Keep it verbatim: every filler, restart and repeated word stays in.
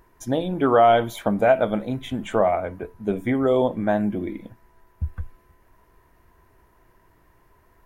Its name derives from that of an ancient tribe, the Viromandui.